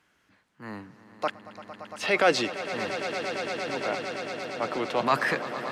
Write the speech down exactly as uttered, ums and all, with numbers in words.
네. 딱 세 가지. 네. 해볼까요? 마크부터. 마크.